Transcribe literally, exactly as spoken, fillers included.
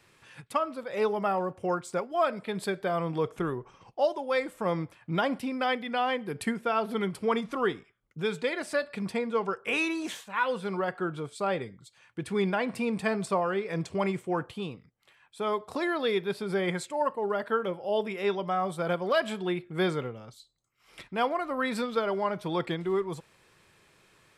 Tons of A L M A O reports that one can sit down and look through, all the way from nineteen ninety-nine to two thousand twenty-three. This dataset contains over eighty thousand records of sightings between nineteen ten, sorry, and twenty fourteen. So clearly this is a historical record of all the A L M A Os that have allegedly visited us. Now, one of the reasons that I wanted to look into it was